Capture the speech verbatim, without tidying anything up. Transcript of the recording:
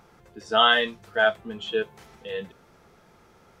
design, craftsmanship, and